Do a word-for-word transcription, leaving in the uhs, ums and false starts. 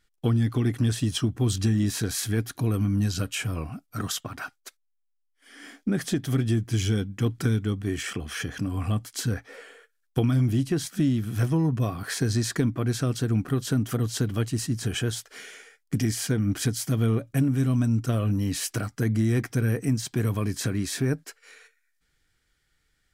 O několik měsíců později se svět kolem mě začal rozpadat. Nechci tvrdit, že do té doby šlo všechno hladce. Po mém vítězství ve volbách se ziskem padesát sedm procent v roce dva tisíce šest, kdy jsem představil environmentální strategie, které inspirovaly celý svět,